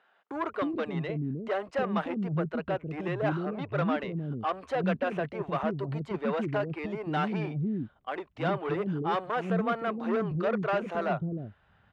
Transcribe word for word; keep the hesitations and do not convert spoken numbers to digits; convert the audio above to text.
Tour कंपनीने त्यांच्या माहिती पत्रकात दिलेल्या हमीप्रमाणे आमच्या गटासाठी वाहतुकीची व्यवस्था केली नाही आणि त्यामुळे आम्हा सर्वांना भयंकर त्रास झाला.